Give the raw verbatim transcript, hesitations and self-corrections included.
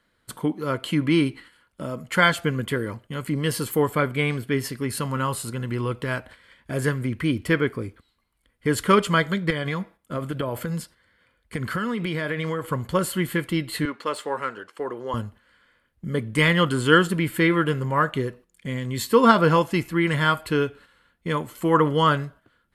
uh, Q B, uh, trash bin material. You know, if he misses four or five games, basically someone else is going to be looked at as M V P, typically. His coach, Mike McDaniel of the Dolphins, can currently be had anywhere from plus three fifty to plus four hundred, four to one. McDaniel deserves to be favored in the market, and you still have a healthy three and a half to, you know, four to one